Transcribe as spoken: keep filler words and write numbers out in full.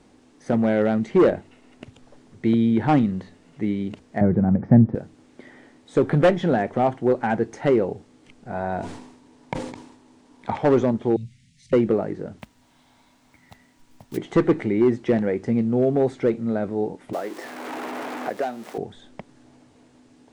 somewhere around here, behind the aerodynamic center. So conventional aircraft will add a tail, uh, a horizontal stabilizer, which typically is generating in normal straight and level flight a downforce.